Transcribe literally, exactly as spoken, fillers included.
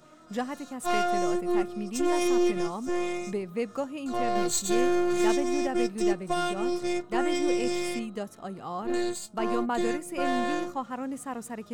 جهت کسب اطلاعات تکمیلی و ثبت نام به وبگاه اینترنتی دبلیو دبلیو دبلیو دات دبلیو اچ سی دات آی آر و یا مدارس علمی خواهران سراسر